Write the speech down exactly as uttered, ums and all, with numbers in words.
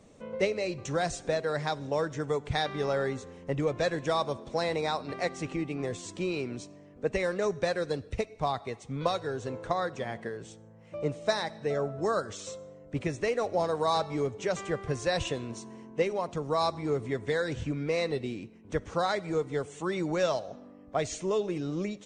They may dress better, have larger vocabularies, and do a better job of planning out and executing their schemes, but they are no better than pickpockets, muggers, and carjackers. In fact, they are worse, because they don't want to rob you of just your possessions. They want to rob you of your very humanity, deprive you of your free will, by slowly leeching